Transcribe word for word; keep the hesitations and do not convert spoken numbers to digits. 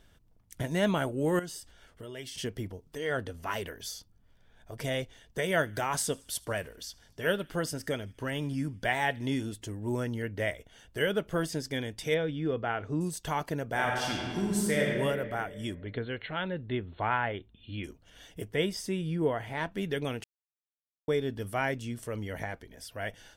And then my worst relationship people, they are dividers. Okay, they are gossip spreaders. They're the person that's going to bring you bad news to ruin your day. They're the person that's going to tell you about who's talking about you, who said what about you, because they're trying to divide you. If they see you are happy, they're going to try a way to divide you from your happiness, right?